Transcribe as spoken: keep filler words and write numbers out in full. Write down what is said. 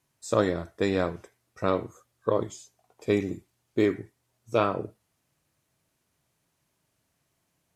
soia, deuawd, prawf, roes, teulu, byw, ddaw